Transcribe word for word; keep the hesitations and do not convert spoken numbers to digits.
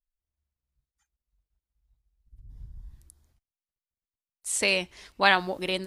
Sí, bueno, mu- Green